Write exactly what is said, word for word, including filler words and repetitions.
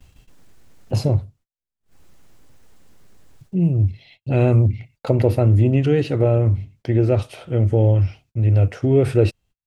Achso. Hm. Ähm, kommt drauf an, wie niedrig, aber wie gesagt, irgendwo in die Natur, vielleicht.